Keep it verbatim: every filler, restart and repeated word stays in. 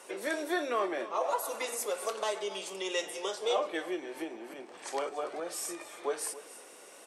Viens, viens, non, mais. Ah, ouais, ce business, ouais, faut pas demi-journée les dimanches, mais. Ah, ok, viens, viens, viens. Ouais, ouais, ouais, si, ouais, si.